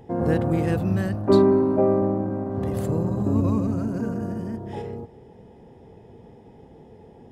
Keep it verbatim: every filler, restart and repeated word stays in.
that we have met before.